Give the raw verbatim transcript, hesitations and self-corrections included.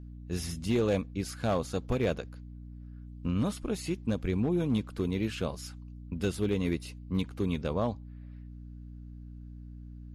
«Сделаем из хаоса порядок». Но спросить напрямую никто не решался. Дозволения ведь никто не давал.